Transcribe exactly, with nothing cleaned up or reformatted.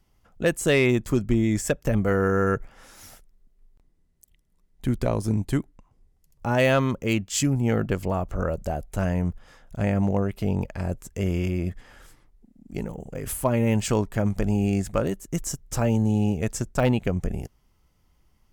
Let's say it would be September two thousand two. I am a junior developer at that time. I am working at a, you know, a financial company, but it's it's a tiny it's a tiny company.